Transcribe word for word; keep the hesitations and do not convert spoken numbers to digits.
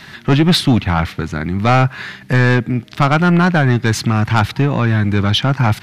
راجع به سوگ حرف بزنیم و فقط هم نه در این قسمت، هفته آینده و شاید هفته